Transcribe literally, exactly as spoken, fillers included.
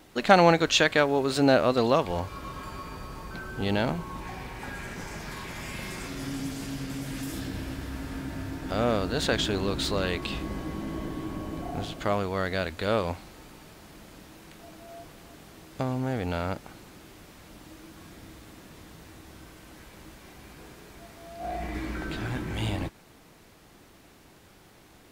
I kind of want to go check out what was in that other level. You know? Oh, this actually looks like this is probably where I gotta go. Oh, maybe not. God, man.